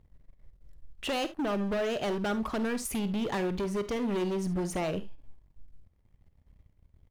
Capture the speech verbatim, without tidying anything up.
Track নম্বৰে এলবামখনৰ CD আৰু digital release বুজায়।